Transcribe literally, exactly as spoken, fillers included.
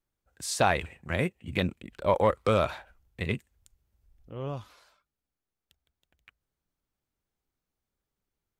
side, right? You can, or, or uh, right? Ugh.